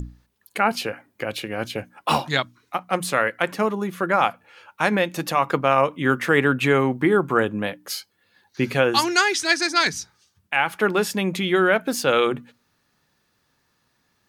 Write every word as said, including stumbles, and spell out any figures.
Gotcha. Gotcha. Gotcha. Oh, yep. I- I'm sorry. I totally forgot. I meant to talk about your Trader Joe beer bread mix because. Oh, nice, nice, nice, nice. After listening to your episode,